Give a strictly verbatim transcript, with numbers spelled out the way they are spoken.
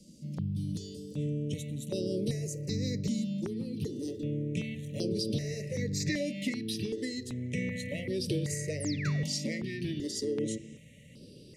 Just as long as I keep waking up, as long as my heart still keeps the beat, as long as the sound is singing in my soul.